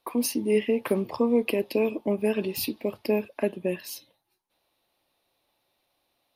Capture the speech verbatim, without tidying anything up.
Considéré comme provocateur envers les supporters adverses.